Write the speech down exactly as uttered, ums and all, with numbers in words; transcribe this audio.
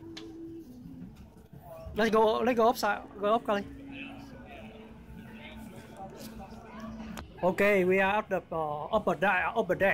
Let's go, let's go upside, go up, Kali. Okay, we are at the uh, upper deck. Upper deck.